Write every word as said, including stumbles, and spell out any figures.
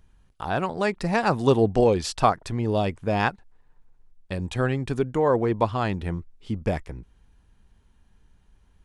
I don't like to have little boys talk to me like that." And turning to the doorway behind him, he beckoned.